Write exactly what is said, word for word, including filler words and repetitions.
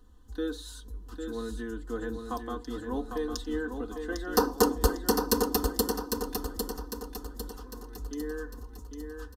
this. What this, you want to do is go ahead and pop out these roll pins here for the trigger. Here, here.